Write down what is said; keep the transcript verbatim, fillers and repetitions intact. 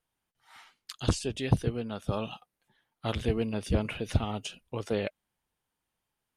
Astudiaeth ddiwinyddol ar ddiwinyddion rhyddhad o dde.